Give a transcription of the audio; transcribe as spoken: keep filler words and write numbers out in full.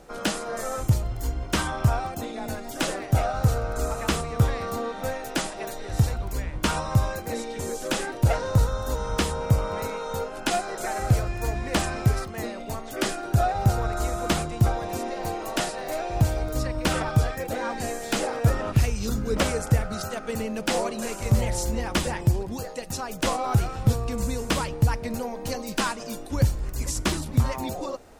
In the party, making that snap back with that tight body, looking real right like an R. Kelly hottie equipped. Excuse me, let me pull up.